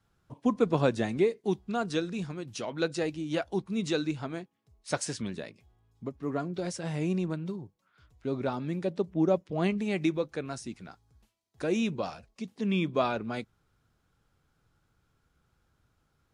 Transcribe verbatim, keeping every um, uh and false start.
Output पे पहुंच जाएंगे उतना जल्दी हमें जॉब लग जाएगी या उतनी जल्दी हमें सक्सेस मिल जाएगी। बट प्रोग्रामिंग तो ऐसा है ही नहीं बंधु। प्रोग्रामिंग का तो पूरा पॉइंट ही है डिबग करना सीखना। कई बार, कितनी बार माइक